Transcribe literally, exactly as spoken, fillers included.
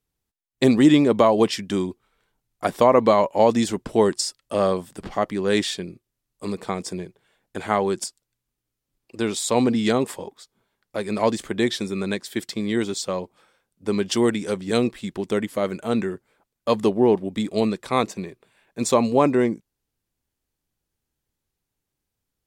In reading about what you do, I thought about all these reports of the population on the continent and how it's, there's so many young folks. Like in all these predictions in the next fifteen years or so, the majority of young people, thirty-five and under, of the world will be on the continent. And so I'm wondering,